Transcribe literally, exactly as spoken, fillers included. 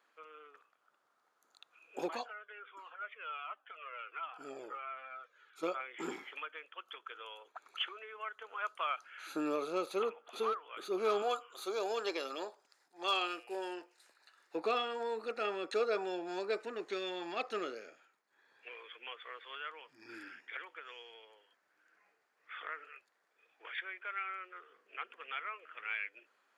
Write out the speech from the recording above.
他でその話があったからな、それ暇で取っておくけど、急に言われてもやっぱそれそれそれ思うそれ思うんだけどの、まあこう他の方も兄弟ももう一回今度今日待ってるのだよ。まあそりゃそうだろう、うん、やろうけど、それわしがいかななんとかならんかな。